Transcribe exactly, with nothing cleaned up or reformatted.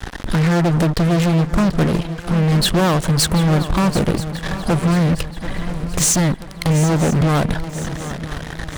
I heard of the division of property, immense wealth and squalid poverty, of rank, descent, and noble blood.